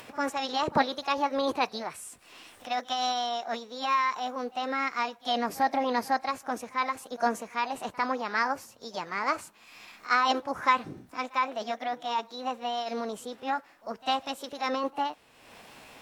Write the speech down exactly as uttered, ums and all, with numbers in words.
Responsabilidades políticas y administrativas. Creo que hoy día es un tema al que nosotros y nosotras, concejalas y concejales, estamos llamados y llamadas a empujar, alcalde. Yo creo que aquí desde el municipio, usted específicamente